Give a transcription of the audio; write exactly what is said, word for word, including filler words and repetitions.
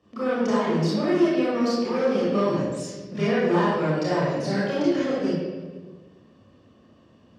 Grown diamonds worthy of your most brilliant moments. Very lab-grown diamonds are independently